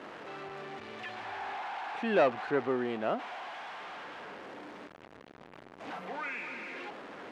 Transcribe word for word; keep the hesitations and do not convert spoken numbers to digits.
Club Crib Arena.